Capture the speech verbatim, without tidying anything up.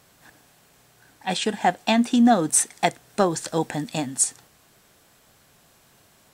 I should have empty nodes at both open ends.